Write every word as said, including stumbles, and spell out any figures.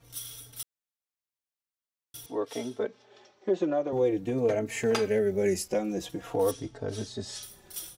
working, but here's another way to do it. I'm sure that everybody's done this before because it's just